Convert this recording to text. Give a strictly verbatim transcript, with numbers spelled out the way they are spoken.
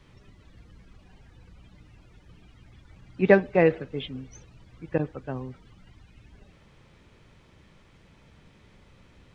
You don't go for visions, you go for gold.